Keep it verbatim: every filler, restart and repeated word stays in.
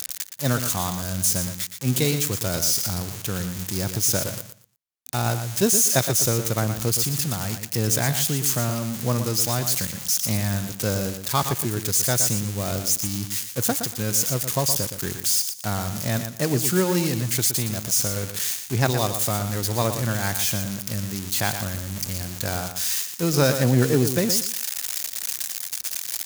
enter comments and engage with us uh, during the episode. Uh, this episode that I'm posting tonight is actually from one of those live streams, and the topic we were discussing was the effectiveness of twelve-step groups. Um, and it was really an interesting episode. We had a lot of fun. There was a lot of interaction in the chat room, and uh, it was a, and we were, it was based